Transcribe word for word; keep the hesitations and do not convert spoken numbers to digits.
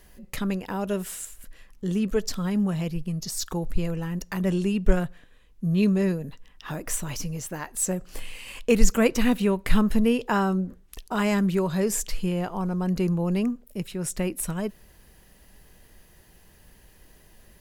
Coming out of Libra time, we're heading into Scorpio land and a Libra new moon. How exciting is that? So it is great to have your company. Um, I am your host here on a Monday morning, if you're stateside.